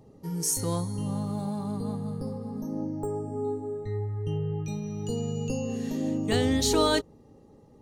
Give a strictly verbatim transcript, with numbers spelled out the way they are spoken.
xóa.人说